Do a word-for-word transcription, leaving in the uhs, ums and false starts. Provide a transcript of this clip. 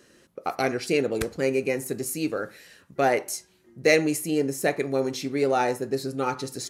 understandable. You're playing against a deceiver. But then we see in the second one when she realized that this was not just a